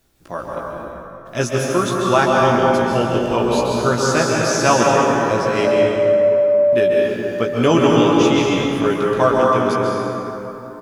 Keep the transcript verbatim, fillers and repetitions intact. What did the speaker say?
As the first black woman to hold the post, her ascent is celebrated as a but notable achievement for a department that was